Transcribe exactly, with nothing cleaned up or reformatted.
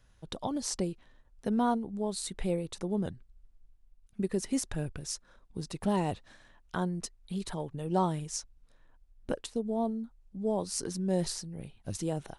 But honestly, the man was superior to the woman, because his purpose was declared, and he told no lies. But the one was as mercenary as the other.